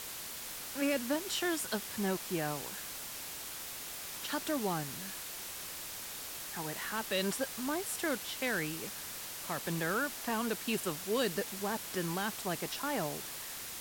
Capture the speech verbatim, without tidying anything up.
The Adventures of Pinocchio. Chapter one. How it happened that Maestro Cherry, carpenter, found a piece of wood that wept and laughed like a child,